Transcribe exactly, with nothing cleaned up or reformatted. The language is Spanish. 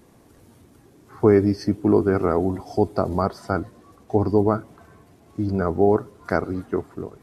Fue discípulo de Raúl J. Marsal Córdoba y Nabor Carrillo Flores.